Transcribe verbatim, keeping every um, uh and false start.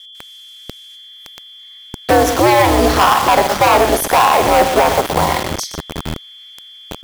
It was glaringly hot at a cloud in the sky northwest of land.